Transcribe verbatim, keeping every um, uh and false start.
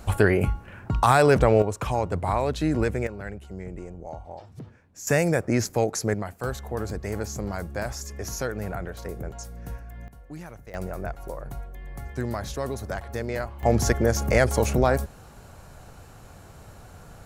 Three, I lived on what was called the Biology Living and Learning Community in Walhall. Saying that these folks made my first quarters at Davis some of my best is certainly an understatement. We had a family on that floor. Through my struggles with academia, homesickness, and social life,